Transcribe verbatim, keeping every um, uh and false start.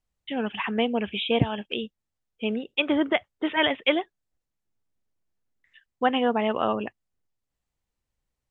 ولا في الحمام ولا في الشارع ولا في ايه. فاهمني؟ انت تبدا تسال اسئله وانا هجاوب عليها باه او لا.